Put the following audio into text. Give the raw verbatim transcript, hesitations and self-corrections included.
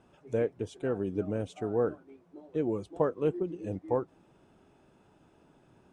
that discovery the master worked. It was part liquid and part